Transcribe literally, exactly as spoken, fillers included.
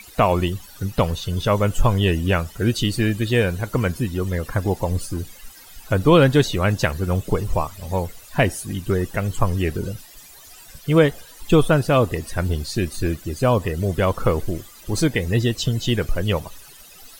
道理，很懂行销跟创业一样，可是其实这些人他根本自己就没有开过公司。很多人就喜欢讲这种鬼话，然后害死一堆刚创业的人。因为就算是要给产品试吃，也是要给目标客户，不是给那些亲戚的朋友嘛。